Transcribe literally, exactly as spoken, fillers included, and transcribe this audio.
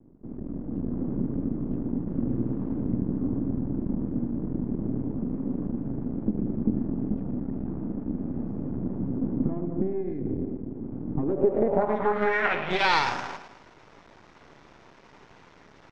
હવે કેટલી થવી જોઈએ? અગિયાર.